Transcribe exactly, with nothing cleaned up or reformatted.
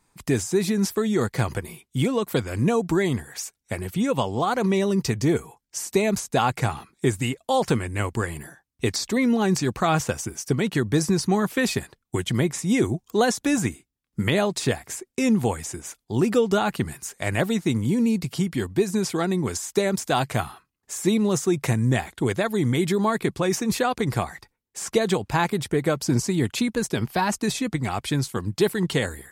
Decisions for your company. You look for the no-brainers. And if you have a lot of mailing to do, Stamps dot com is the ultimate no-brainer. It streamlines your processes to make your business more efficient, which makes you less busy. Mail checks, invoices, legal documents, and everything you need to keep your business running with Stamps dot com. Seamlessly connect with every major marketplace and shopping cart. Schedule package pickups and see your cheapest and fastest shipping options from different carriers.